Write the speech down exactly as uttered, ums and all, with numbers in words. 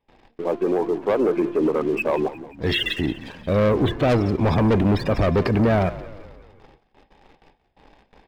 ዋዜማው ገብቷል ነገ ይጀምራል ኢንሻአላህ እሺ ኡስታዝ መሐመድ ሙስጠፋ በቅድሚያ